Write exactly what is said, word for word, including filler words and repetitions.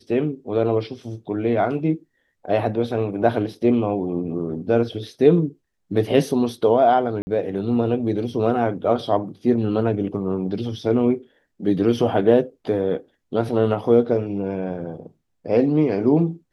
ستيم، وده انا بشوفه في الكليه عندي. اي حد مثلا دخل ستيم او درس في ستيم بتحس مستواه اعلى من الباقي، لانهم هناك بيدرسوا منهج اصعب بكتير من المنهج اللي كنا بندرسه في ثانوي. بيدرسوا حاجات آه، مثلا اخويا كان آه، علمي علوم،